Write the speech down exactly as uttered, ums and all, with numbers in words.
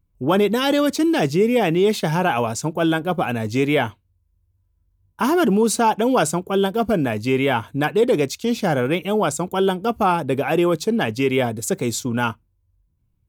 Wane ɗan arewacin Najeriya ne ya shahara a wasan ƙwallon ƙafa a Najeriya? Ahmed Musa ɗan wasan ƙwallon ƙafar Najeriya na ɗaya daga cikin shahararrun ‘yan wasan ƙwallon ƙafa daga arewacin Najeriya da suka yi suna.